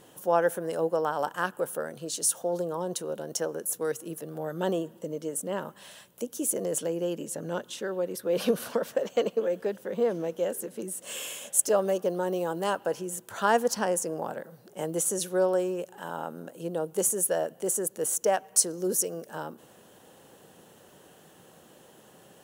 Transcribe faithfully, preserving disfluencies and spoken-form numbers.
water from the Ogallala Aquifer, and he's just holding on to it until it's worth even more money than it is now. I think he's in his late eighties. I'm not sure what he's waiting for, but anyway, good for him, I guess, if he's still making money on that. But he's privatizing water, and this is really, um, you know, this is the this is the step to losing. Um,